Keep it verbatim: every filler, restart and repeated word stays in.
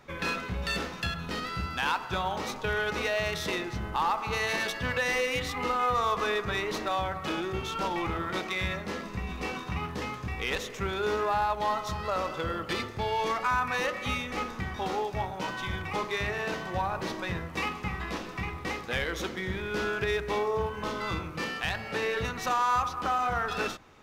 Now don't stir the ashes of yesterday's love, they may start to smolder again. It's true I once loved her before I met you. Oh, won't you forget what it's been? There's a beautiful moon and millions of stars that